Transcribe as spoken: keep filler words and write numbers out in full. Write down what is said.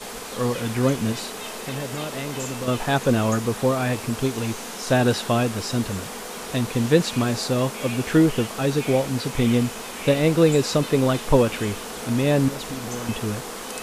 or adroitness, and had not angled above half an hour before I had completely satisfied the sentiment, and convinced myself of the truth of Isaac Walton's opinion that angling is something like poetry. A man must be born to it.